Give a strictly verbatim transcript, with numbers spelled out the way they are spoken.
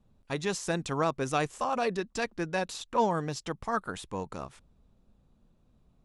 I just sent her up as I thought I detected that storm Mister Parker spoke of.